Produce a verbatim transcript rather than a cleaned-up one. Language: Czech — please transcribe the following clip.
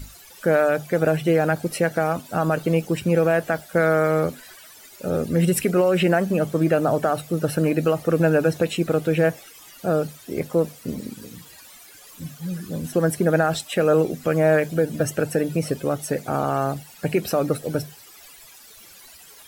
k, ke vraždě Jana Kuciaka a Martiny Kušnírové, tak mi vždycky bylo žinantní odpovídat na otázku, zda jsem někdy byla v podobném nebezpečí, protože jako slovenský novinář čelil úplně jakoby bezprecedentní situaci a taky psal dost o bez,